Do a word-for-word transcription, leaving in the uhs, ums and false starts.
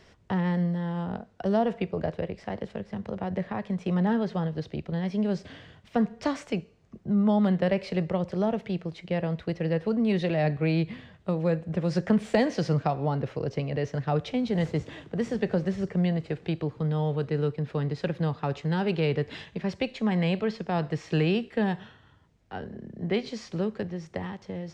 And uh, a lot of people got very excited, for example, about the hacking team. And I was one of those people. And I think it was a fantastic moment that actually brought a lot of people together on Twitter that wouldn't usually agree with. There was a consensus on how wonderful a thing it is and how changing it is. But this is because this is a community of people who know what they're looking for and they sort of know how to navigate it. If I speak to my neighbors about this leak, uh, uh, they just look at this data as